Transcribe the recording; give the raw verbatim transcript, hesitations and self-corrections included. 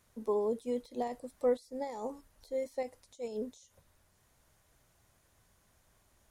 due to lack of personnel to effect change.